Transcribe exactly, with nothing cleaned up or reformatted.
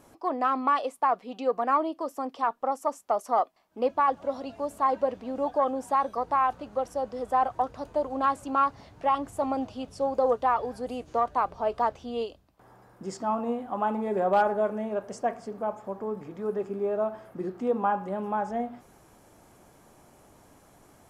को नाममा यस्ता भिडियो बनाउनेको संख्या प्रशस्त छ। नेपाल प्रहरीको साइबर ब्युरोको अनुसार गत आर्थिक वर्ष दुई हजार अठहत्तर उनासीमा प्राङ्क सम्बन्धी चौधवटा उजुरी दर्ता भएका थिए। जिस्काउने, अमानवीय व्यवहार गर्ने र त्यस्ता किसिमका फोटो भिडियोदेखि लिएर विद्युतीय माध्यममा चाहिँ